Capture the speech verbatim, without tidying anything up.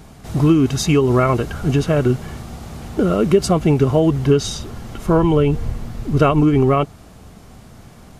glue to seal around it. I just had to uh, get something to hold this firmly without moving around.